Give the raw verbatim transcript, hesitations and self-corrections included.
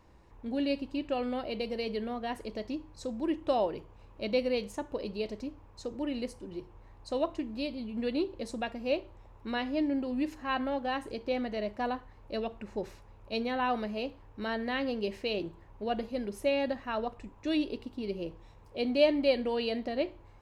ngu lekki ki tolno e degré ji nogas e tati so ɓuri towde e degré ji sappo e jeetati so ɓuri lesɗude so waktu jeeɗiɗi joni e subaka he ma hendu ndu wif ha nogas e temedere kala e waktu fof e ñalawma he ma nangue ngue feeñ wada hendu seeda ha waktu joyi e kikide he e nden nde ndo yentere